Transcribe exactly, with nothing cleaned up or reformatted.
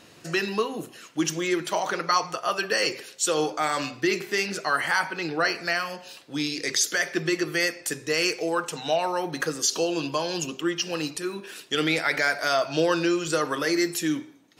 been moved, which we were talking about the other day. So um, big things are happening right now. We expect a big event today or tomorrow because of Skull and Bones with three twenty-two. You know what I mean? I got uh, more news uh, related to